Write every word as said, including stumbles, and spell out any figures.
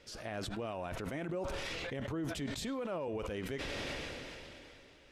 as well after Vanderbilt improved to two and oh with a victory.